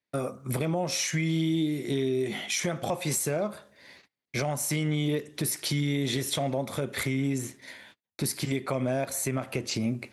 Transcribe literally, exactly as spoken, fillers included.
Euh, vraiment, je suis, euh, je suis un professeur. J'enseigne tout ce qui est gestion d'entreprise, tout ce qui est commerce et marketing.